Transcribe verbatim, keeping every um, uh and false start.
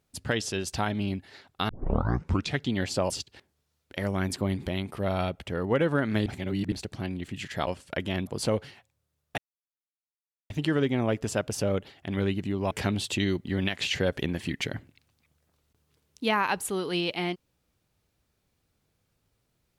prices, timing, um, protecting yourself, airlines going bankrupt or whatever it may be, you know, you begin to plan your future travel again. So I think you're really going to like this episode and really give you a lot when it comes to your next trip in the future. Yeah, absolutely. And